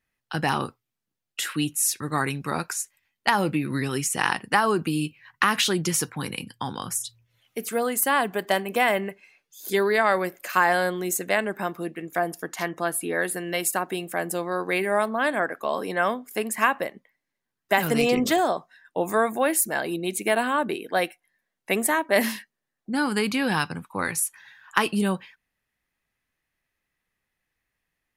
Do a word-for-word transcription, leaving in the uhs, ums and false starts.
about tweets regarding Brooks, that would be really sad. That would be actually disappointing almost. It's really sad. But then again, here we are with Kyle and Lisa Vanderpump, who had been friends for ten plus years, and they stopped being friends over a Radar Online article. You know, things happen. Bethany no, and Jill over a voicemail. You need to get a hobby. Like, things happen. No, they do happen, of course. I, you know,